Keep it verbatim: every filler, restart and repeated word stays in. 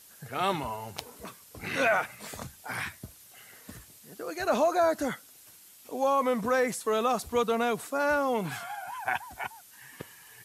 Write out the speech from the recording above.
Come on. Do I get a hug, Arthur? A warm embrace for a lost brother now found.